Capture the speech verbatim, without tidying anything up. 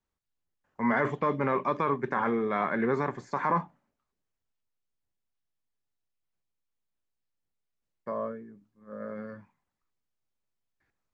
هم عرفوا طب من القطر بتاع ال- اللي بيظهر في الصحراء؟ طيب. آه،